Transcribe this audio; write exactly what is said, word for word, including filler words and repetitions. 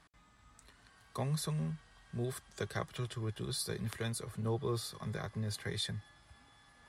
Gongsun moved the capital to reduce the influence of nobles on the administration.